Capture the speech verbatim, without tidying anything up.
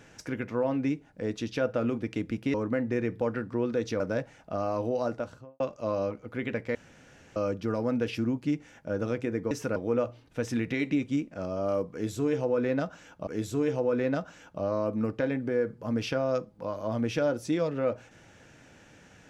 کرکټران دي چې چا تعلق د کې پی کې گورنمنت ډېر امپورټنت رول دی چې ادا هو الته کرکټ کې جوړوند شروع کی دغه کې د سره غولا فیسیلیټیټ کی ایزوی حواله نه ایزوی حواله نه نو ټیلنٹ به همیشه همیشه ارسی اور